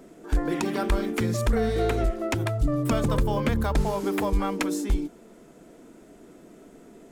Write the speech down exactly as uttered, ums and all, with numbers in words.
May the anointing spray. First of all, make a pour before man proceed.